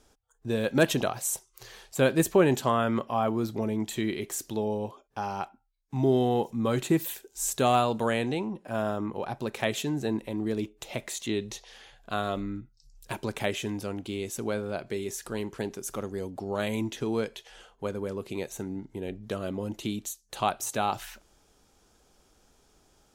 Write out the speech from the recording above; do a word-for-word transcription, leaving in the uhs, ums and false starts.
the merchandise. So at this point in time, I was wanting to explore uh, more motif style branding um, or applications and, and really textured um, applications on gear. So whether that be a screen print that's got a real grain to it, whether we're looking at some, you know, Diamante type stuff.